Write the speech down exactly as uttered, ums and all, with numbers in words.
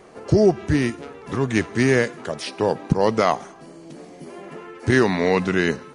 kupi, drugi pije, kad što proda. Piju mudri,